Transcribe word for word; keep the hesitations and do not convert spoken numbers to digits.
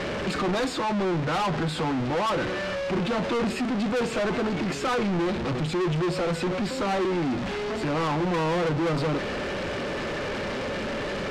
Eles começam a mandar o pessoal embora porque a torcida adversária também tem que sair, né? A torcida adversária sempre sai, sei lá, uma hora, duas horas